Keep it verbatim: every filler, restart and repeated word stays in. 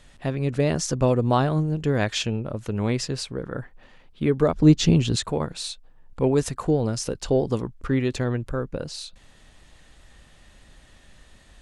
Having advanced about a mile in the direction of the Nueces River, he abruptly changed his course, but with a coolness that told of a predetermined purpose.